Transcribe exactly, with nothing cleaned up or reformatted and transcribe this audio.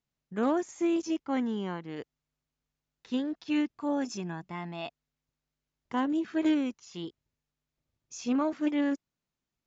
漏水事故による緊急工事のため、上古内、下古内